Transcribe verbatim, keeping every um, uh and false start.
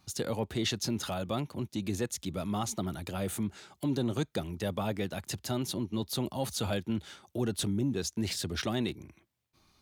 dass die Europäische Zentralbank und die Gesetzgeber Maßnahmen ergreifen, um den Rückgang der Bargeldakzeptanz und Nutzung aufzuhalten oder zumindest nicht zu beschleunigen.